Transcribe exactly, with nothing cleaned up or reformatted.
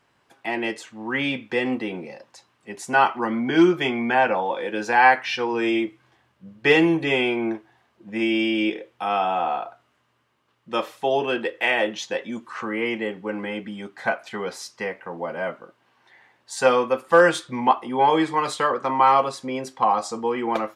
and it's rebending it. It's not removing metal, it is actually bending the uh, the folded edge that you created when maybe you cut through a stick or whatever. So the first, you always want to start with the mildest means possible. You want to